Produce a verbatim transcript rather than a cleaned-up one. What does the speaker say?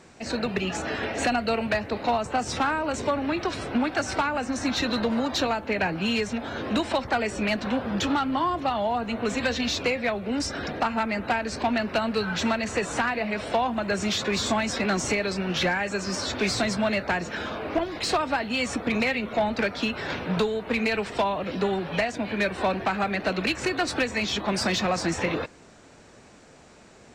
do B R I C S. Senador Humberto Costa, as falas foram muito, muitas falas no sentido do multilateralismo, do fortalecimento do, de uma nova ordem. Inclusive, a gente teve alguns parlamentares comentando de uma necessária reforma das instituições financeiras mundiais, das instituições monetárias. Como que o senhor avalia esse primeiro encontro aqui do primeiro fórum, do décimo primeiro Fórum Parlamentar do B R I C S e dos presidentes de comissões de relações exteriores?